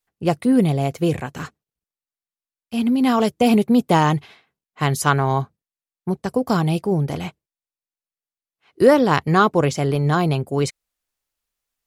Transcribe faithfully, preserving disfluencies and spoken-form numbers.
ja kyyneleet virrata. En minä ole tehnyt mitään, hän sanoo, mutta kukaan ei kuuntele. Yöllä naapurisellin nainen kuiskii.